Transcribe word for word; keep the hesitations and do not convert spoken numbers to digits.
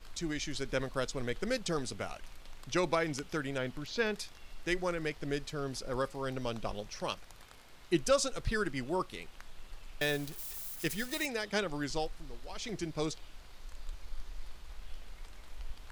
two issues that Democrats want to make the midterms about. Joe Biden's at thirty-nine percent. They want to make the midterms a referendum on Donald Trump. It doesn't appear to be working. And if you're getting that kind of a result from the Washington Post,